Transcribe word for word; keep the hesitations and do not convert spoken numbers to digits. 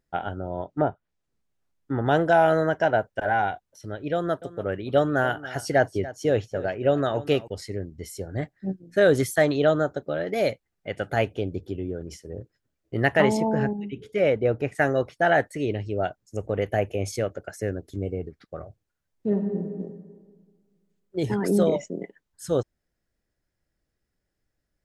あ、あの、まあ、まあ漫画の中だったら、そのいろんなところでいろんな柱っていう強い人がいろんなお稽古をするんですよね。うん。それを実際にいろんなところで、えっと、体験できるようにする。で、中あで宿泊できあ、て、で、お客さんが起きたら次の日はそこで体験しようとかそういうの決めれるところ。うん、うん、で、うん。あ、いいで服装、すね。そう